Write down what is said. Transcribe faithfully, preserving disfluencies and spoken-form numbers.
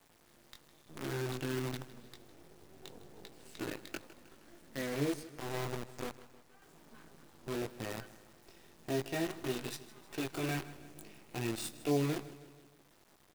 random flip. There it is, a random flip will appear. Okay, you just click on it and install it.